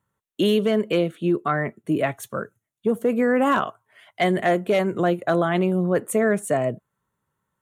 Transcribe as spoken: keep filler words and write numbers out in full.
Even if you aren't the expert, you'll figure it out. And again, like aligning with what Sarah said,